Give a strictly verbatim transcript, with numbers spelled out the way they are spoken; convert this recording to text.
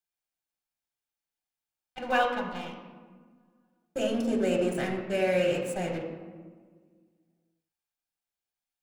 And welcome, May. Thank you, ladies. I'm very excited